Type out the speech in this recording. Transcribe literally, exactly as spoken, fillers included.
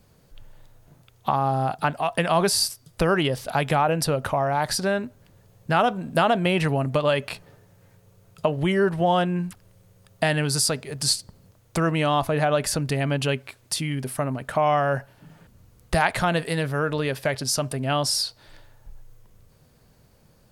Uh, on, on August thirtieth, I got into a car accident. Not a not a major one, but like a weird one. And it was just like, it just threw me off. I had like some damage like to the front of my car. That kind of inadvertently affected something else.